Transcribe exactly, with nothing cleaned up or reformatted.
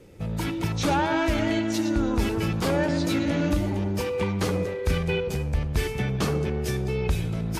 Trying to impress you.